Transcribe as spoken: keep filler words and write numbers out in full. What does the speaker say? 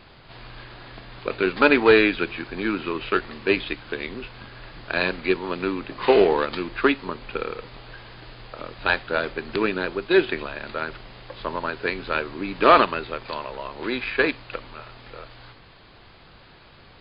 But there's many ways that you can use those certain basic things and give them a new decor, a new treatment. Uh, uh, in fact, I've been doing that with Disneyland. I've some of my things I've redone them as I've gone along, reshaped them. Uh,